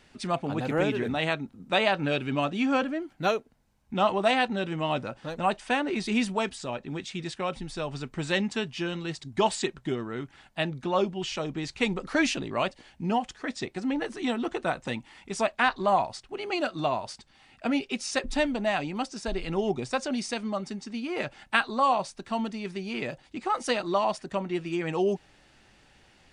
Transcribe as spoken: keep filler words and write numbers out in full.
Looked him up on I Wikipedia, and they hadn't they hadn't heard of him either. You heard of him? No. No, well, they hadn't heard of him either. Nope. And I found his, his website in which he describes himself as a presenter, journalist, gossip guru, and global showbiz king. But crucially, right, not critic. Because, I mean, let's, you know, look at that thing. It's like, at last. What do you mean, at last? I mean, it's September now. You must have said it in August. That's only seven months into the year. At last, the comedy of the year. You can't say at last the comedy of the year in August.